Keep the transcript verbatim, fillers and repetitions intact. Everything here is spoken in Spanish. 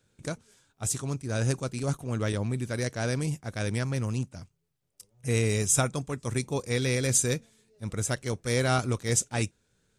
así como entidades educativas como el Bayamón Military Academy, Academia Menonita, eh, Sarton Puerto Rico L L C, empresa que opera lo que es I